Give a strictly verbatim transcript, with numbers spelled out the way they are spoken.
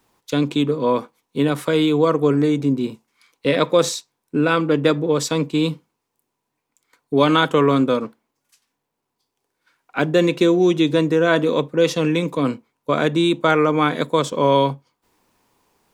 cankiɗo o ina fayi wargol leydi ndi e Ekos lamɗo debbo o sanki wona to London. Addani kewuji gandiradi Operation Lincoln ko adi parlement Ekos o